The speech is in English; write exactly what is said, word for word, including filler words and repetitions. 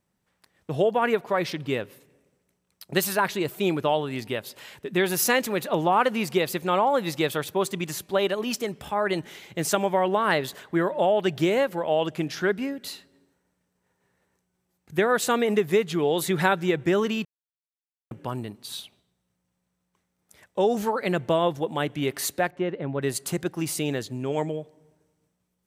The whole body of Christ should give. This is actually a theme with all of these gifts. There's a sense in which a lot of these gifts, if not all of these gifts, are supposed to be displayed, at least in part, in, in some of our lives. We are all to give. We're all to contribute. There are some individuals who have the ability to give abundance over and above what might be expected and what is typically seen as normal